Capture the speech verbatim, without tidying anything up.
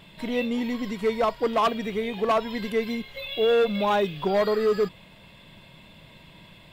फिर ये नीली भी दिखेगी आपको, लाल भी दिखेगी, गुलाबी भी दिखेगी। Oh my God. और ये जो